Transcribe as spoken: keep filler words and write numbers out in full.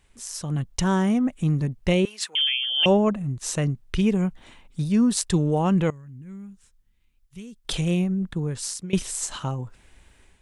Once on a time, in the days when the Lord and Saint Peter used to wander on earth, they came to a smith's house.